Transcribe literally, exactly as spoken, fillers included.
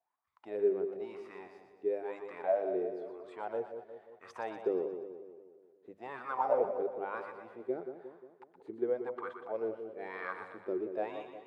quiere ver matrices, quiere ver integrales, funciones, está ahí todo. Si tienes una buena calculadora científica, simplemente pues pones, eh, haces tu tablita ahí